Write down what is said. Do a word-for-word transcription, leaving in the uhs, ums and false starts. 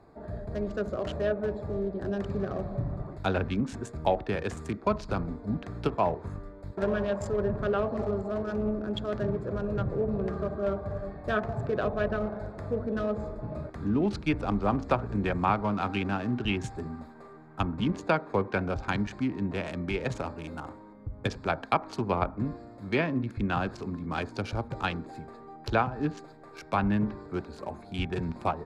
denke ich, dass es auch schwer wird, wie die anderen Spiele auch. Allerdings ist auch der S C Potsdam gut drauf. Wenn man jetzt so den Verlauf unserer Saison anschaut, dann geht es immer nur nach oben und ich hoffe, ja, es geht auch weiter hoch hinaus. Los geht's am Samstag in der Margon Arena in Dresden. Am Dienstag folgt dann das Heimspiel in der M B S Arena. Es bleibt abzuwarten, wer in die Finals um die Meisterschaft einzieht. Klar ist, spannend wird es auf jeden Fall.